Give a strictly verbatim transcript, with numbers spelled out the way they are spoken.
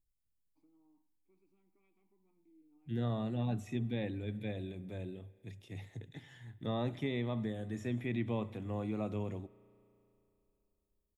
Sono, forse sono ancora troppo bambino, ecco. No, no, anzi è bello, è bello, è bello, perché no, anche, vabbè, ad esempio Harry Potter, no, io l'adoro.